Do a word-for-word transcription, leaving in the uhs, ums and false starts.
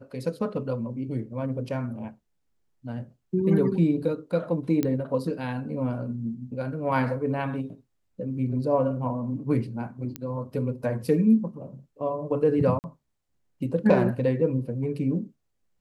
cái xác suất hợp đồng nó bị hủy là bao nhiêu phần trăm chẳng hạn. Đấy. Thế nhiều khi các, các công ty đấy nó có dự án nhưng mà dự án nước ngoài ở Việt Nam đi, vì lý do là họ bị hủy chẳng hạn, vì do tiềm lực tài chính hoặc là có vấn đề gì đó, thì tất cả những cái đấy đều mình phải nghiên cứu.